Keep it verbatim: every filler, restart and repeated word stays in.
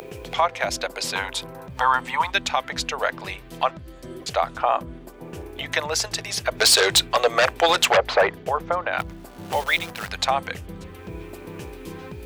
podcast episodes by reviewing the topics directly on MedBullets dot com. You can listen to these episodes on the MedBullets website or phone app while reading through the topic.